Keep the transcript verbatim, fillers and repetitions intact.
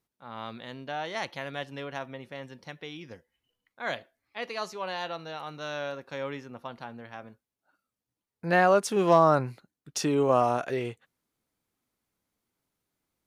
Um, and uh, yeah, I can't imagine they would have many fans in Tempe either. All right. Anything else you want to add on the on the, the Coyotes and the fun time they're having? Now let's move on to uh, a